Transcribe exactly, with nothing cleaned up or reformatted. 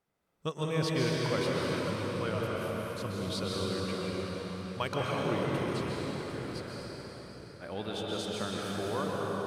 Let, let me ask you a question. Play off of something you said earlier, John. Michael, how old are your kids? My oldest just turned four.